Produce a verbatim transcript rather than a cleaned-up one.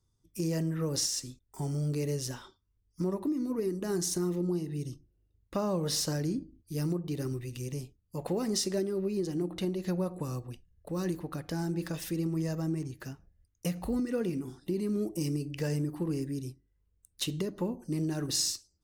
Ian Ross Omungereza. Mu lukumi mu lwenda nsanvu mu ebiri Paul Sali yamuddira mu bigere. Okuwanyisiganya obuyinza n'okutendekebwa kwabwe kwali ku katambi ka firimu y'Abamerika. Ekkuumiro lino lirimu emigga emikulu ebiri, Kidepo ne Nalusi.